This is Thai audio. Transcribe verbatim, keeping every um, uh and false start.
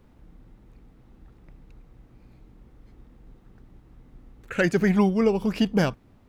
ใครจะไปรู้ล่ะว่าเขาคิดแบบ